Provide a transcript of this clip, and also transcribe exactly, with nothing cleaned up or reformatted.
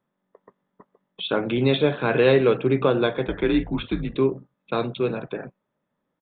Sanginesen jarrerari loturiko aldaketak ere ikusten ditu zantzuen artean.